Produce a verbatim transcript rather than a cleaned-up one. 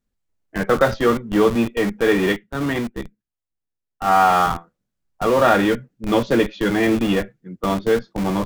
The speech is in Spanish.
En esta ocasión yo entré directamente a, al horario, no seleccioné el día, entonces como no